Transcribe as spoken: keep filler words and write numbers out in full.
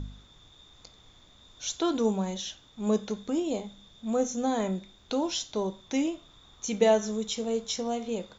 Что думаешь, мы тупые? Мы знаем то, что ты, тебя озвучивает человек.